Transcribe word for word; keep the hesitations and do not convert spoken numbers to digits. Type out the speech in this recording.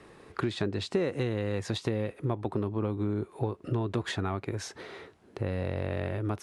クリスチャンでして、えー、そして、まあ、僕のブログをの読者なわけです。で、まあ、